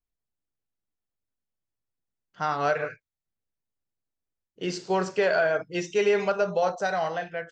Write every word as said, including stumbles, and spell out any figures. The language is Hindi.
हाँ, और इस कोर्स के अ, इसके लिए मतलब बहुत सारे ऑनलाइन प्लेटफॉर्म